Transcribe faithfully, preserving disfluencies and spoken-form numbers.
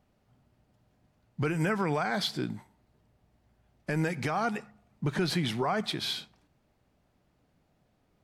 but it never lasted. And that God, because he's righteous,